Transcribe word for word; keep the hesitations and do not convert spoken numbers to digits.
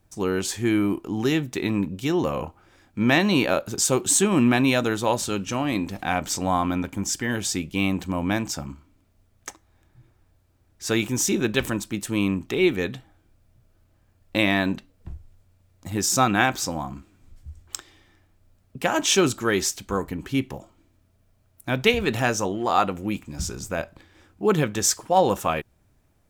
wrestlers who lived in Gilo. Many, uh, so soon, many others also joined Absalom, and the conspiracy gained momentum. So you can see the difference between David and his son Absalom. God shows grace to broken people. Now, David has a lot of weaknesses that would have disqualified.